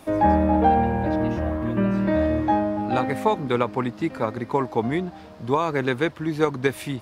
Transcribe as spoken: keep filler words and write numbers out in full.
La réforme de la politique agricole commune doit relever plusieurs défis.